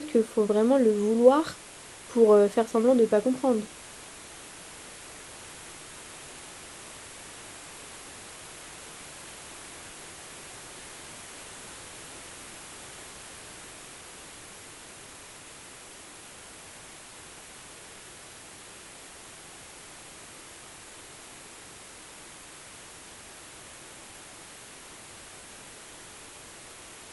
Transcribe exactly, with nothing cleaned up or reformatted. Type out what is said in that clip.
qu'il faut vraiment le vouloir pour euh, faire semblant de ne pas comprendre.